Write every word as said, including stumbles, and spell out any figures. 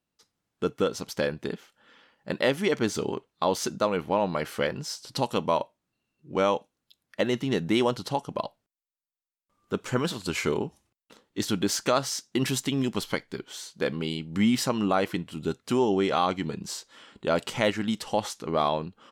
the third substantive. And every episode, I'll sit down with one of my friends to talk about, well, anything that they want to talk about. The premise of the show is to discuss interesting new perspectives that may breathe some life into the throwaway arguments that are casually tossed around